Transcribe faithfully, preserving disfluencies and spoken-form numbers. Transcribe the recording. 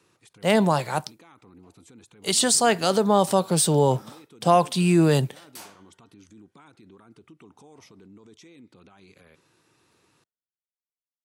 damn, like, I, it's just like other motherfuckers who will talk to you and